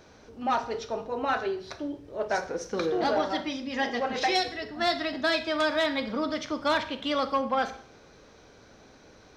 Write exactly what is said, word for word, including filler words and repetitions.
масличком помаже і сту, отак стули. Або це підбіжать, так, щедрик, ведрик, дайте вареник, грудочку кашки, кіло ковбаски.